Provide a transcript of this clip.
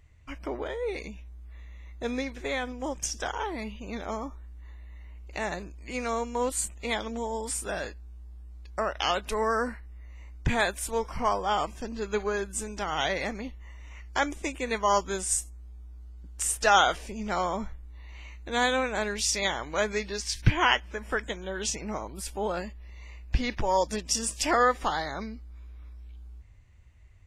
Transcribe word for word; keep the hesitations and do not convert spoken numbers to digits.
walk away and leave the animal to die, you know. And, you know, most animals that are outdoor pets will crawl off into the woods and die. I mean, I'm thinking of all this stuff, you know, and I don't understand why they just pack the frickin' nursing homes full of people to just terrify them.